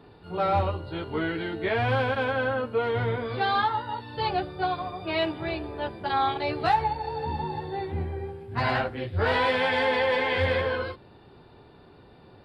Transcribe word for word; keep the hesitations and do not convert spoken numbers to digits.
Clouds, if we're together, just sing a song and bring the sunny weather. Happy trails.